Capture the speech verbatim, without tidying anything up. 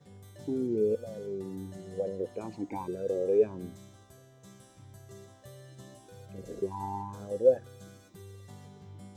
พรุ่งนี้มันวันหยุดราชการแล้วรู้หรือยังมันจะยาวด้วย